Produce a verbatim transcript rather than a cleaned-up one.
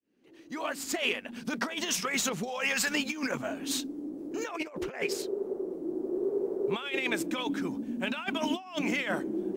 You are Saiyan, the greatest race of warriors in the universe. Know your place. My name is Goku, and I belong here.